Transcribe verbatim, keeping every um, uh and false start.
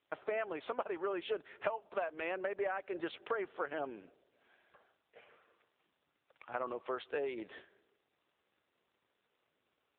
A family, somebody really should help that man. Maybe I can just pray for him. I don't know first aid.